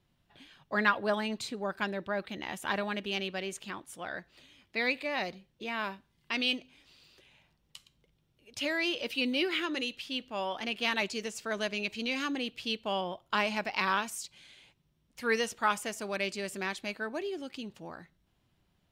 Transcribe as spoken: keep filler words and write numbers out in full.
or not willing to work on their brokenness. I don't want to be anybody's counselor. Very good. Yeah. I mean, Terry, if you knew how many people, and again, I do this for a living, if you knew how many people I have asked through this process of what I do as a matchmaker, what are you looking for?